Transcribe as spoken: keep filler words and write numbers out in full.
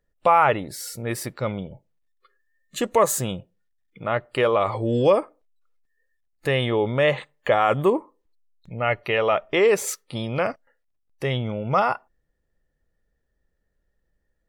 pares nesse caminho. Tipo assim, naquela rua tem o mercado, naquela esquina tem uma